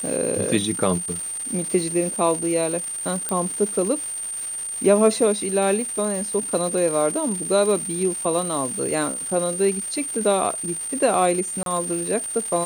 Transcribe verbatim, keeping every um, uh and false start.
Ee, Mülteci kampı. Mültecilerin kaldığı yerler. Ha, kampta kalıp yavaş yavaş ilerleyip falan en son Kanada'ya vardı ama bu galiba bir yıl falan aldı. Yani Kanada'ya gidecekti, daha gitti de ailesini aldıracak da falan